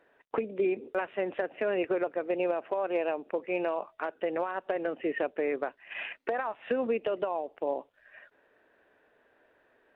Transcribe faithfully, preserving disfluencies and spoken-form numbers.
Quindi la sensazione di quello che veniva fuori era un pochino attenuata e non si sapeva. Però subito dopo,